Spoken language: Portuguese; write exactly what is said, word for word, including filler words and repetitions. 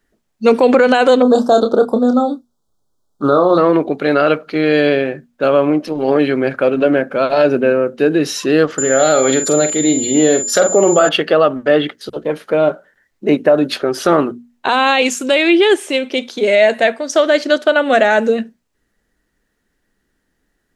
Não comprou nada no mercado pra comer, não? Não, não, não comprei nada porque tava muito longe o mercado da minha casa, daí eu até descer, eu falei, ah, hoje eu tô naquele dia. Sabe quando bate aquela bad que tu só quer ficar deitado descansando? Ah, isso daí eu já sei o que que é. Tá com saudade da tua namorada.